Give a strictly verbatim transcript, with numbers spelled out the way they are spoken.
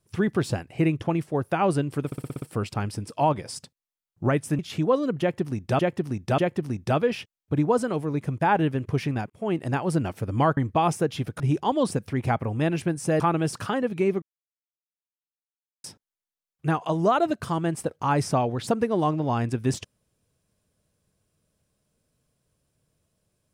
three percent, hitting twenty-four thousand for the f- first time since August. Writes that he wasn't objectively, do- objectively, do- objectively dovish, but he wasn't overly combative in pushing that point, and that was enough for the market. Basta, chief of he almost at three Capital Management said economists kind of gave a... Now, a lot of the comments that I saw were something along the lines of this